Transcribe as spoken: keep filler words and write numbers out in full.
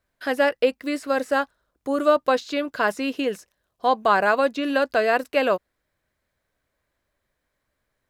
हजार एकवीस वर्सा पूर्व पश्चीम खासी हिल्स हो बारावो जिल्लो तयार केलो.